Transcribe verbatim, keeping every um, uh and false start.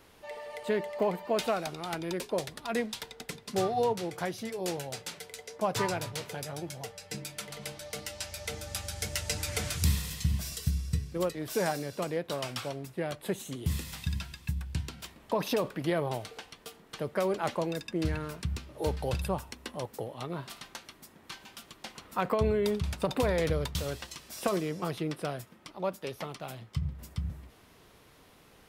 这古古早人啊，安尼咧讲，啊你无学无开始学哦，看这个就无才能看。如果从细汉就住伫大龙帮遮出世，国小毕业吼，就到阮阿公迄边啊学古纸、学古红啊。阿公十八岁就就创立茂兴斋，啊我第三代。